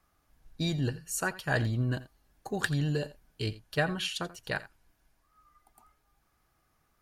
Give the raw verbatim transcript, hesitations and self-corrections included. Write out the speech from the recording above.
Îles Sakhaline, Kouriles et Kamtchatka.